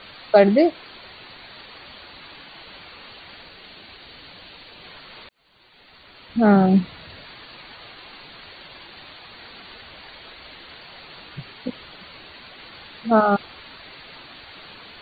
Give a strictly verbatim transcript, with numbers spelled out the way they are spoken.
कर दे। हाँ हाँ